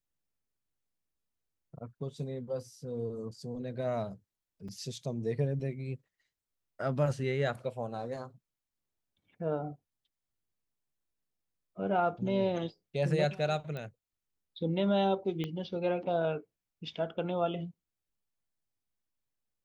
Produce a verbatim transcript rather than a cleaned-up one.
अब कुछ नहीं, बस अ, सोने का सिस्टम देख रहे थे कि अब बस यही आपका फोन आ गया। अच्छा। और आपने हम्म। कैसे सुनने याद में करा आपने? सुनने में आप कोई बिजनेस वगैरह का स्टार्ट करने वाले हैं?